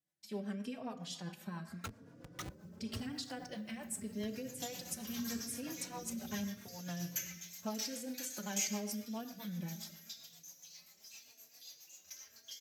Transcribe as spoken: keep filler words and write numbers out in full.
Johanngeorgenstadt fahren. Die Kleinstadt im Erzgebirge zählte zu Beginn zehntausend Einwohner. Heute sind es dreitausendneunhundert.